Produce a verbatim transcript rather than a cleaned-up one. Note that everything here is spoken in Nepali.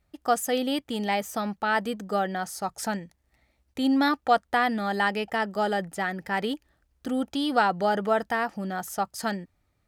कसैले तिनलाई सम्पादित गर्न सक्छन्, तिनमा पत्ता नलागेका गलत जानकारी, त्रुटि वा बर्बरता हुन सक्छन्।